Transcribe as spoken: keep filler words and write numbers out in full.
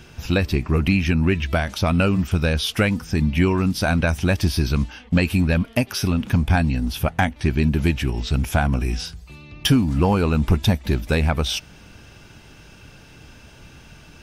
Athletic Rhodesian Ridgebacks are known for their strength, endurance and athleticism, making them excellent companions for active individuals and families. Too loyal and protective, they have a